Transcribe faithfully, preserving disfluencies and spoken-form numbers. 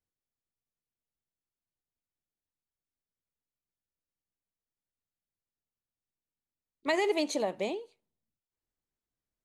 Mas ele ventila bem?